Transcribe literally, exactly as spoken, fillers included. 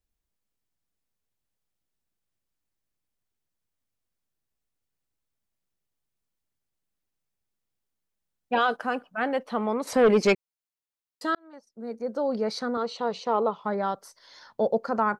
Ya kanki ben de tam onu söyleyecektim. Sosyal medyada o yaşanan şaşalı hayat, o o kadar